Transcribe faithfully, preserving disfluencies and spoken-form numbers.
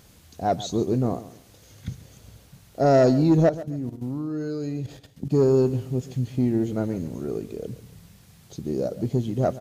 Absolutely not. Uh, you'd have to be really good with computers, and I mean really good, to do that, because you'd have